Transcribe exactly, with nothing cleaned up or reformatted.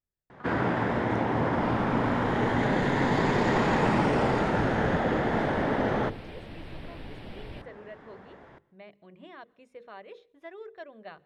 जिस किसी को विस्की की जरूरत होगी, मैं उन्हें आपकी सिफारिश जरूर करूंगा।